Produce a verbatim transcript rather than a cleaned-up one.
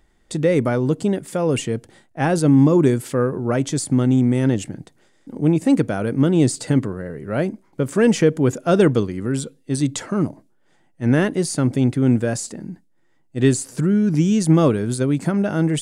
today by looking at fellowship as a motive for righteous money management. When you think about it, money is temporary, right? But friendship with other believers is eternal, and that is something to invest in. It is through these motives that we come to understand